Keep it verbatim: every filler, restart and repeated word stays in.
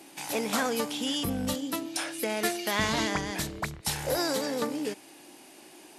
and how you keep me satisfied. Ooh, yeah.